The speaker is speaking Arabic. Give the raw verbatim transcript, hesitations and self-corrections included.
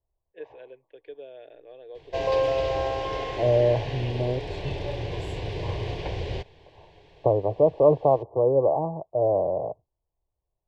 اسأل انت كده لو انا جاوبت صح. آه ماشي. طيب هسألك سؤال صعب شوية بقى. آه